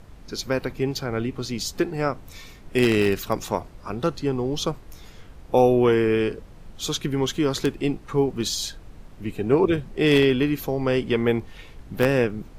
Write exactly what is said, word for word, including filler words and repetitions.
Altså hvad der kendetegner lige præcis den her, øh, frem for andre diagnoser. Og øh, så skal vi måske også lidt ind på, hvis vi kan nå det, øh, lidt i form af, jamen, hvad,